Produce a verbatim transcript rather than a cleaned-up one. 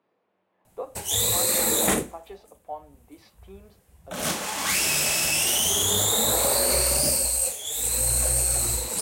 Don't touches upon these themes again.